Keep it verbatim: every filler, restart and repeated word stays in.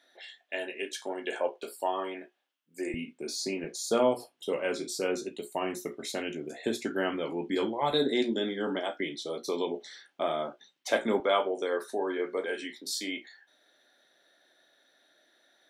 and it's going to help define the, the scene itself. So as it says, it defines the percentage of the histogram that will be allotted a linear mapping. So it's a little uh, techno-babble there for you, but as you can see,